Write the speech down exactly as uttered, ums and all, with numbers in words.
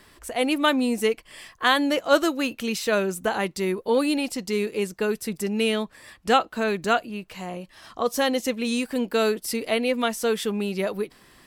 any of my music and the other weekly shows that I do, all you need to do is go to danielle dot co dot uk. Alternatively, you can go to any of my social media, which